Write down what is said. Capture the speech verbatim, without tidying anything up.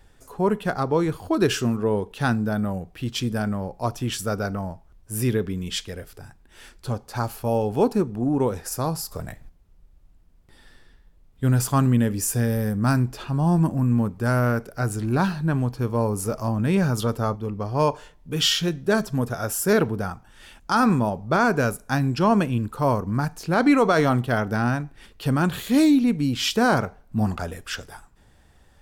کرک عبای خودشون رو کندن و پیچیدن و آتیش زدن و زیر بینیش گرفتن تا تفاوت بو رو احساس کنه. یونس خان می نویسه من تمام اون مدت از لحن متواضعانه حضرت عبدالبها به شدت متأثر بودم، اما بعد از انجام این کار مطلبی رو بیان کردن که من خیلی بیشتر منقلب شدم.